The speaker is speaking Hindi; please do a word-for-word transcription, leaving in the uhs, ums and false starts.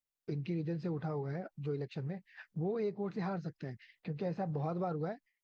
इनकी रीजन से उठा हुआ है जो इलेक्शन में, वो एक वोट से हार सकता है, क्योंकि ऐसा बहुत बार हुआ है